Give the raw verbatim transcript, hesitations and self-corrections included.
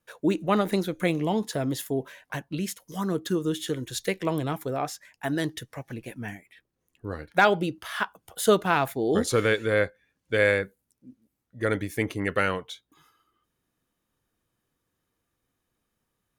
We one of the things we're praying long term is for at least one or two of those children to stick long enough with us and then to properly get married. Right. That would be po- so powerful. Right. So they're they're they're going to be thinking about